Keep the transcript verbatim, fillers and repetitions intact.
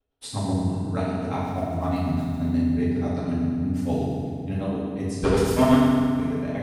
Some random platform running and then break it out them in full. You know, it's a bit of fun.